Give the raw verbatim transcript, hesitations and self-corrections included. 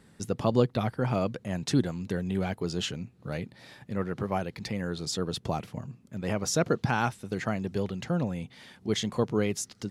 is the public Docker Hub and Tutum, their new acquisition, right, in order to provide a container as a service platform. And they have a separate path that they're trying to build internally, which incorporates the,